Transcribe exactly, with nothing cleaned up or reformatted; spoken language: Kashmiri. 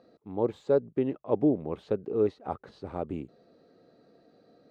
مُرثد بن ابو مُرثد ٲسۍ اکھ صحابی.